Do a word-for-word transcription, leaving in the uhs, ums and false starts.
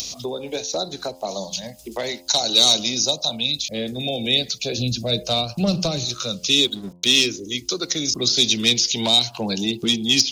do aniversário de Catalão, né? Que vai calhar ali exatamente é, no momento que a gente vai estar tá, montagem de canteiro, limpeza ali, todos aqueles procedimentos que marcam ali o início